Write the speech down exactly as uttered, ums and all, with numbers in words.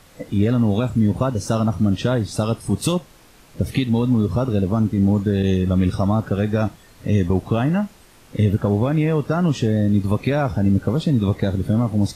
יהיה לנו אורח מיוחד, השר נחמן שי, שר התפוצות, תפקיד מאוד מיוחד, רלוונטי מאוד למלחמה כרגע באוקראינה, וכמובן יהיה אותנו שנתווכח, אני מקווה שנתווכח, לפעמים אנחנו